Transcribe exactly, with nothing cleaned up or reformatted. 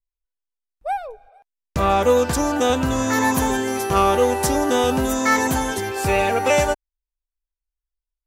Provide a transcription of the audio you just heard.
Arotunanu, Arotunanu, Sarah Baby.